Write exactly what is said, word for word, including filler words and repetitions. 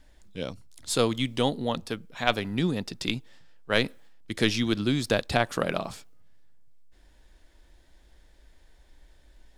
Yeah. So you don't want to have a new entity, right? Because you would lose that tax write-off.